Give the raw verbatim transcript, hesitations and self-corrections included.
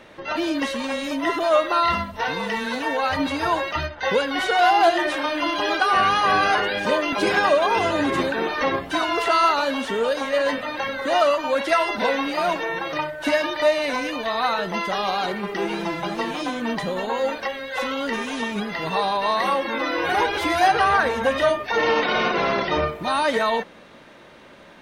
临行策马一碗酒，浑身是胆雄赳赳。九山设宴和我交朋友，千杯万盏会应酬。时令不好，风雪来的骤，马要